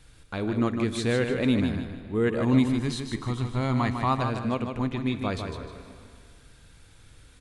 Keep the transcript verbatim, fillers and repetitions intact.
I would not give Sarah to any man, were it only for this, because of her my father has not appointed me viceroy.